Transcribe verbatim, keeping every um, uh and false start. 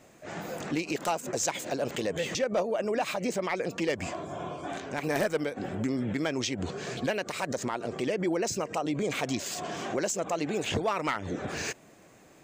لإيقاف الزحف الانقلابي. الإجابة هو أنه لا حديث مع الانقلابي. نحن هذا بما نجيبه، لا نتحدث مع الانقلابي ولسنا طالبين حديث ولسنا طالبين حوار معه.